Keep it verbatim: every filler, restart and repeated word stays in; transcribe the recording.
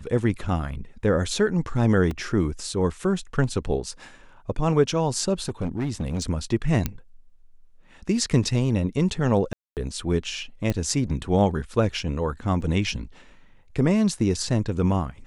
of every kind, there are certain primary truths or first principles upon which all subsequent reasonings must depend. These contain an internal evidence which, antecedent to all reflection or combination, commands the assent of the mind,